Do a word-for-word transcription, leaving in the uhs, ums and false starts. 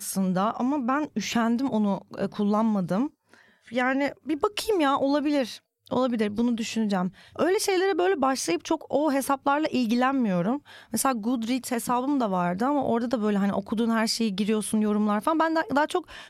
aslında ama ben üşendim, onu e, kullanmadım. Yani bir bakayım ya, olabilir. Olabilir, bunu düşüneceğim. Öyle şeylere böyle başlayıp çok o hesaplarla ilgilenmiyorum. Mesela Goodreads hesabım da vardı ama orada da böyle hani okuduğun her şeyi giriyorsun, yorumlar falan. Ben daha çok